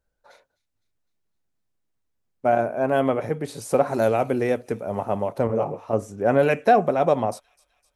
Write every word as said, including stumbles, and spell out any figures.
ما انا ما بحبش الصراحه الالعاب اللي هي بتبقى مع- معتمده على الحظ دي. انا لعبتها وبلعبها مع صحابي.